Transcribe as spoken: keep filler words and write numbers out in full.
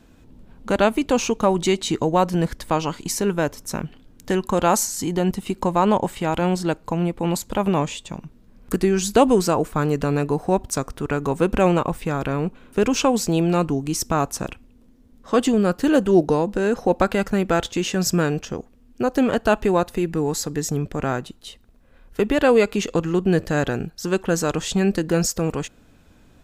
Garavito szukał dzieci o ładnych twarzach i sylwetce. Tylko raz zidentyfikowano ofiarę z lekką niepełnosprawnością. Gdy już zdobył zaufanie danego chłopca, którego wybrał na ofiarę, wyruszał z nim na długi spacer. Chodził na tyle długo, by chłopak jak najbardziej się zmęczył. Na tym etapie łatwiej było sobie z nim poradzić. Wybierał jakiś odludny teren, zwykle zarośnięty gęstą rośliną.